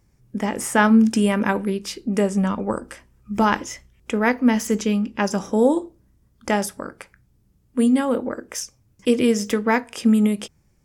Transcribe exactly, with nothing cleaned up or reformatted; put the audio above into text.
that some D M outreach does not work, but direct messaging as a whole does work. We know it works. It is direct communication.